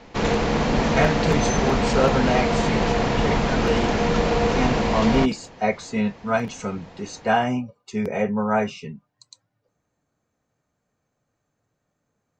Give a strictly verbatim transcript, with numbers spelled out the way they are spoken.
Attitudes toward Southern accents, particularly Cantonese accent, range from disdain to admiration.